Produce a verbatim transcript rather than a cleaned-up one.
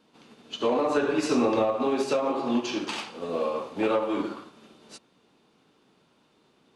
что она записана на одной из самых лучших э, мировых